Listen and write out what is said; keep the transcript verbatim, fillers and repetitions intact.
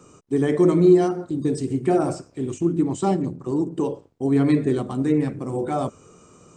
de la economía, intensificadas en los últimos años, producto obviamente de la pandemia provocada